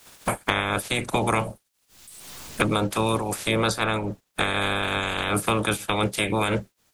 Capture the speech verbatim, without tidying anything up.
آه، في كوبرا في المنتور، وفي مثلا آه، فولجس في مونتيجوان.